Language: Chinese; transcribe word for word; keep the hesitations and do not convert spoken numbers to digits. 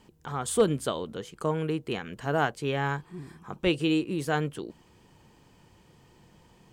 啊，顺走就是讲你踮踏踏车，啊，爬去你玉山主。